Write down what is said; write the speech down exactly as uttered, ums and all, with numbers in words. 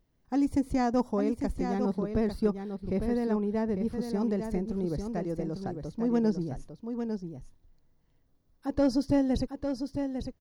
Al licenciado Joel Castellanos Lupercio, jefe de la unidad de difusión del Centro Universitario de Los Altos. Muy buenos días. Muy buenos días. A todos ustedes les, a todos ustedes les